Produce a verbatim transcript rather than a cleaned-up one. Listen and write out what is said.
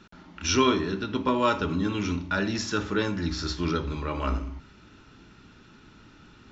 Джой, это туповато, мне нужен Алиса Френдлих со служебным романом.